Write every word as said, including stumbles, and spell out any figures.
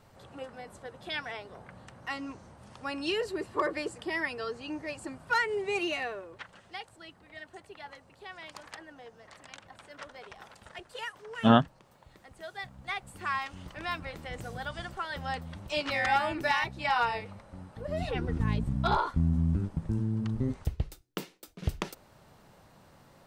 movements for the camera angle. And when used with four basic camera angles, you can create some fun video. Next week, we're going to put together the camera angles and the movement to make a simple video. I can't wait! Uh-huh. Until then, next time, remember, there's a little bit of Hollywood in your own backyard. The camera guys. Ugh!